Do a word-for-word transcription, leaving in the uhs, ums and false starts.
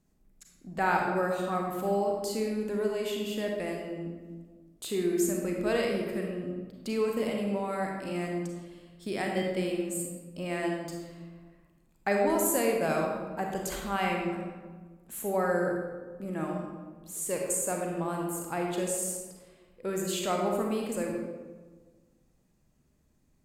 that were harmful to the relationship, and to simply put it, he couldn't deal with it anymore and he ended things. And I will say though, at the time, for, you know, six, seven months, I just, it was a struggle for me because I